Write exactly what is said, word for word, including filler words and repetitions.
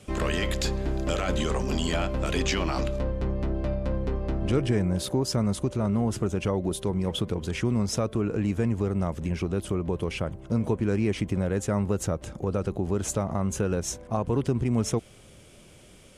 Proiect Radio România Regional. George Enescu s-a născut la nouăsprezece august o mie opt sute optzeci și unu în satul Liveni-Vârnav din județul Botoșani. În copilărie și tinerețe a învățat, odată cu vârsta a înțeles. A apărut în primul său